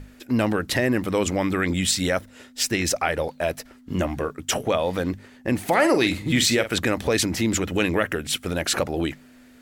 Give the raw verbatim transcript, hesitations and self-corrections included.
number ten. And for those wondering, U C F stays idle at number twelve. And and finally, U C F is going to play some teams with winning records for the next couple of weeks.